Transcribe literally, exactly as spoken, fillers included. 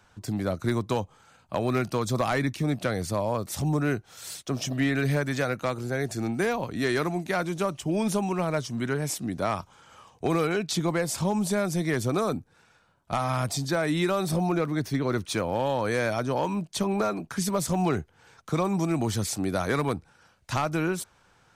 듭니다. 그리고 또 아, 오늘 또 저도 아이를 키우는 입장에서 선물을 좀 준비를 해야 되지 않을까 그런 생각이 드는데요. 예, 여러분께 아주 저 좋은 선물을 하나 준비를 했습니다. 오늘 직업의 섬세한 세계에서는 아, 진짜 이런 선물 여러분께 드리기 어렵죠. 예, 아주 엄청난 크리스마스 선물 그런 분을 모셨습니다. 여러분 다들